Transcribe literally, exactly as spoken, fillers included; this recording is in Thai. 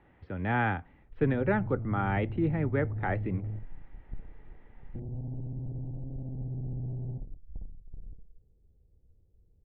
โซน่าเสนอร่างกฎหมายที่ให้เว็บขายสิน